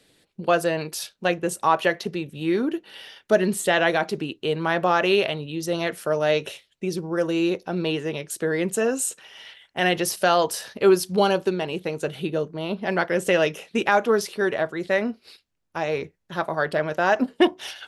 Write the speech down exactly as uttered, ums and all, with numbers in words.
wasn't like this object to be viewed, but instead I got to be in my body and using it for like these really amazing experiences. And I just felt it was one of the many things that healed me. I'm not going to say like the outdoors cured everything. I have a hard time with that,